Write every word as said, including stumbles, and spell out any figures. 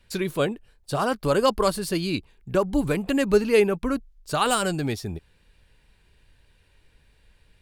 Tax refund చాలా త్వరగా process అయ్యి, డబ్బు వెంటనే బదిలీ అయినప్పుడు చాలా ఆనందమేసింది.